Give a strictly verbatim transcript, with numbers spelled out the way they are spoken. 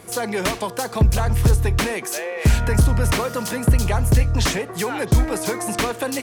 angehört, doch da kommt langfristig nix. Denkst du bist Gold und bringst den ganz dicken Shit? Junge, du bist höchstens Gold, wenn